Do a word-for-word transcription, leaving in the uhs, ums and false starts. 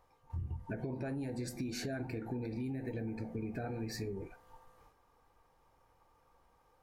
La compagnia gestisce anche alcune linee della metropolitana di Seul.